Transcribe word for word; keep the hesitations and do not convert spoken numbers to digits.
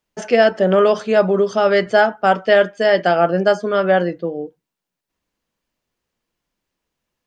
Liderrazkea, teknologia burujabetza, parte-hartzea eta gardentasuna behar ditugu.